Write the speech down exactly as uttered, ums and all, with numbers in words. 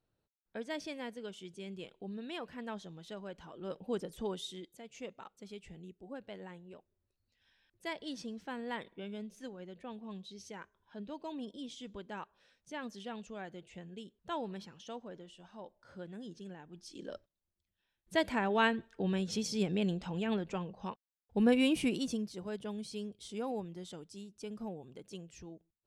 而在现在这个时间点，我们没有看到什么社会讨论或者措施在确保这些权利不会被滥用。在疫情泛滥、人人自危的状况之下，很多公民意识不到这样子让出来的权利，到我们想收回的时候，可能已经来不及了。在台湾，我们其实也面临同样的状况，我们允许疫情指挥中心使用我们的手机监控我们的进出，